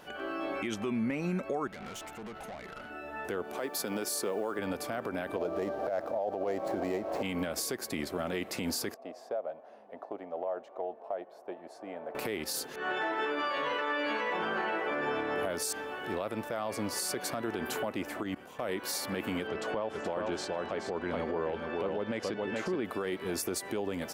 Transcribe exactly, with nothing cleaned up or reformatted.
is the main organist for the choir. There are pipes in this uh, organ in the tabernacle that date back all the way to the eighteen sixties, around eighteen sixty-seven, including the large gold pipes that you see in the case. It has eleven thousand six hundred twenty-three pipes, making it the twelfth largest pipe organ in the world. But what makes it truly great is this building itself.